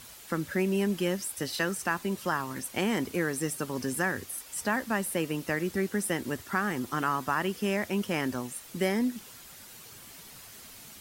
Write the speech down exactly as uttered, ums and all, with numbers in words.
From premium gifts to show-stopping flowers and irresistible desserts, start by saving thirty-three percent with Prime on all body care and candles. Then